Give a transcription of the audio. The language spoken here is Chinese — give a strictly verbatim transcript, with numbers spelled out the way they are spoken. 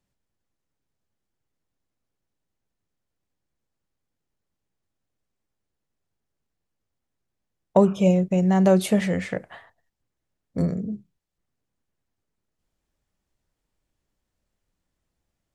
OK OK，那倒确实是，嗯。